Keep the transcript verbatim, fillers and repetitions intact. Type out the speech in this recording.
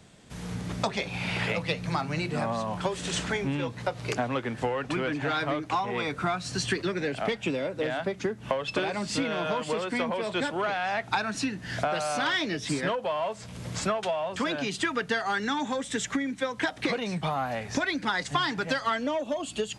Okay, okay, come on. We need to have oh. some Hostess cream-filled mm. cupcakes. I'm looking forward to We've it. We've been driving okay. all the way across the street. Look, there's a picture there. There's yeah. a picture. Hostess. But I don't see no Hostess uh, well, cream-filled cupcakes. Rack. I don't see. The uh, sign is here. Snowballs. Snowballs. Twinkies, uh, too, but there are no Hostess cream-filled cupcakes. Pudding pies. Pudding pies, fine, but there are no Hostess